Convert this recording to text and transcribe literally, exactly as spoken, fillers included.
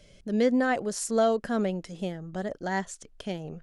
The midnight was slow coming to him, but at last it came.